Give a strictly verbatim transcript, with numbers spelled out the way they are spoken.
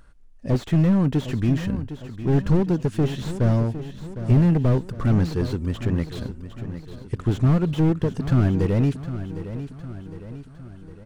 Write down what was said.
As to narrow distribution, we are told that the fishes fell in and about the premises of Mister Nixon. It was not observed at the time that any